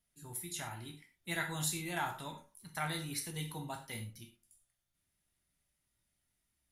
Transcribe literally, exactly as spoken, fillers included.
ufficiali era considerato tra le liste dei combattenti.